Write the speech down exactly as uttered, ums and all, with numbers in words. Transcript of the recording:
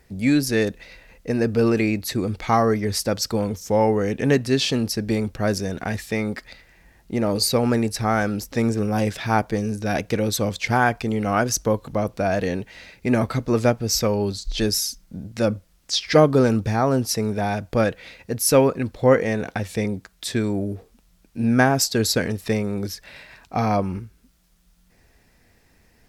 use it in the ability to empower your steps going forward. In addition to being present, I think, you know, so many times things in life happens that get us off track. And, you know, I've spoke about that in, you know, a couple of episodes, just the struggle in balancing that. But it's so important, I think, to master certain things. Um,